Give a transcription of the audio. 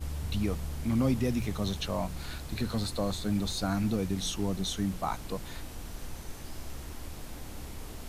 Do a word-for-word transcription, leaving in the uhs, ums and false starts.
Dio, non ho idea di che cosa c'ho, di che cosa sto, sto indossando e del suo, del suo impatto.